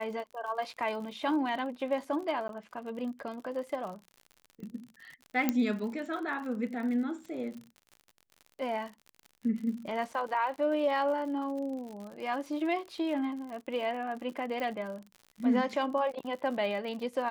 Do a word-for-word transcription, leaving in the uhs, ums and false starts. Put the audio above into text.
as acerolas caíam no chão, era a diversão dela. Ela ficava brincando com as acerolas. Tadinha, bom que é saudável, vitamina C. É, era saudável e ela não. E ela se divertia, né? Era a brincadeira dela. Mas ela tinha uma bolinha também. Além disso,